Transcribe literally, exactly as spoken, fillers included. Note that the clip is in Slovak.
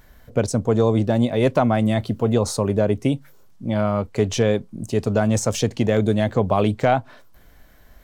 percent podielových daní a je tam aj nejaký podiel solidarity, keďže tieto dane sa všetky dajú do nejakého balíka.